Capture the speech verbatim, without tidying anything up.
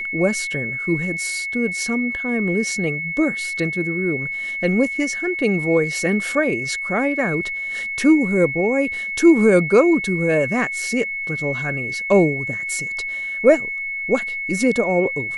Western, who had stood some time listening, burst into the room, and with his hunting voice and phrase cried out, "To her, boy, to her, go to her, that's it, little honeys, oh, that's it. Well, what, is it all over?"